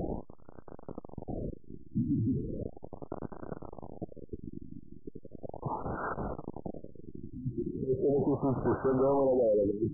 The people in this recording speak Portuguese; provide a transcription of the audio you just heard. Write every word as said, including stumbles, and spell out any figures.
Chegamos, galera.